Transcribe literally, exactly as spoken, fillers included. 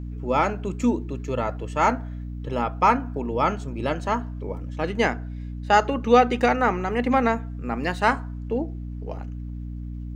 ribuan, tujuh, tujuh ratusan, delapan, puluhan, sembilan satuan. Selanjutnya satu, dua, tiga, enam. enam-nya di mana? enam-nya satuan.